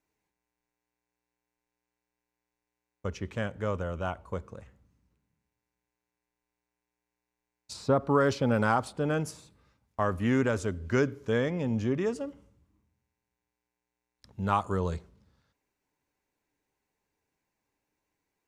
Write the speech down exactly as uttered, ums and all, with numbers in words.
But you can't go there that quickly. Separation and abstinence are viewed as a good thing in Judaism? Not really.